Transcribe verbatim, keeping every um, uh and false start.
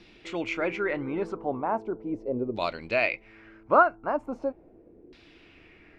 treasure and municipal masterpiece into the modern day. But that's the